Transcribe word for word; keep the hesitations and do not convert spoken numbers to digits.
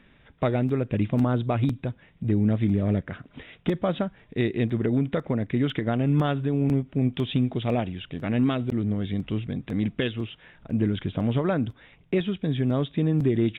pagando la tarifa más bajita de un afiliado a la caja. ¿Qué pasa eh, en tu pregunta con aquellos que ganan más de uno punto cinco salarios, que ganan más de los novecientos veinte mil pesos de los que estamos hablando? Esos pensionados tienen derecho